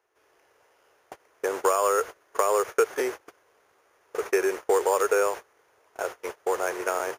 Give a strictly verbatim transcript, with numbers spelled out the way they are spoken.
In Prowler, Prowler fifty, located in Fort Lauderdale, asking four ninety-nine.